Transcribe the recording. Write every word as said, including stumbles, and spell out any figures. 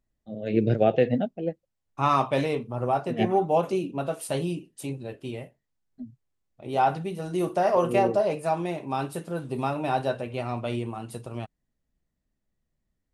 अ, ये भरवाते थे ना पहले। हाँ पहले भरवाते थे, वो बहुत ही मतलब सही चीज रहती है, याद भी जल्दी होता है, और क्या होता तो है एग्जाम में मानचित्र दिमाग में आ जाता है कि हाँ भाई ये मानचित्र में।